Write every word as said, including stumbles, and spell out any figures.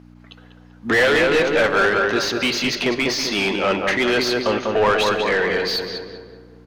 Rarely, if ever, this species can be seen on treeless, unforested areas.